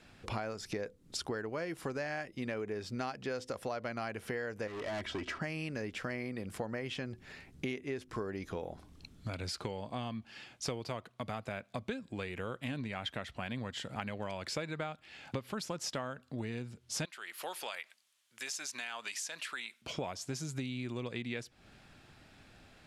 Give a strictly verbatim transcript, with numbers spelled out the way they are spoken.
Pilots get squared away for that. You know, it is not just a fly-by-night affair. They actually train. They train in formation. It is pretty cool. That is cool. Um, so we'll talk about that a bit later, and the Oshkosh planning, which I know we're all excited about. But first, let's start with Sentry ForeFlight. This is now the Sentry Plus. This is the little A D S